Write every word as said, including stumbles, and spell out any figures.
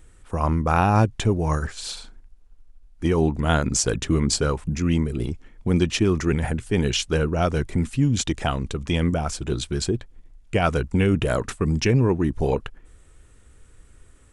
From bad to worse," the old man said to himself dreamily when the children had finished their rather confused account of the ambassador's visit, gathered no doubt from general report.